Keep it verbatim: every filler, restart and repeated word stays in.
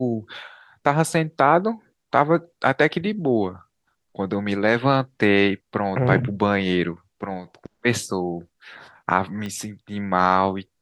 tipo, tava sentado, tava até que de boa. Quando eu me levantei, pronto, para ir pro Hum. banheiro, pronto, começou a me sentir mal e